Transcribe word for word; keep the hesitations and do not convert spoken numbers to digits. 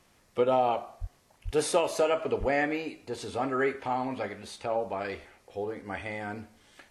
But uh, this is all set up with a whammy. This is under eight pounds. I can just tell by holding it in my hand.